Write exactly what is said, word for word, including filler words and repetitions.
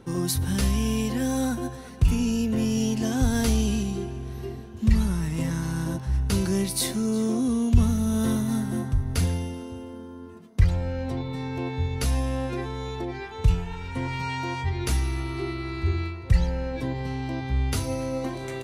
होस भएर तिमीलाई माया गर्छु म।